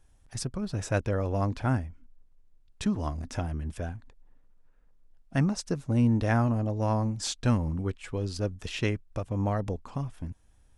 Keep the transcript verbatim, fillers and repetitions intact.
I suppose I sat there a long time. Too long a time, in fact. I must have lain down on a long stone which was of the shape of a marble coffin.